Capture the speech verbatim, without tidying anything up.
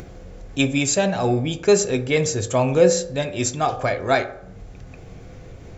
If we send our weakest against the strongest, then it's not quite right.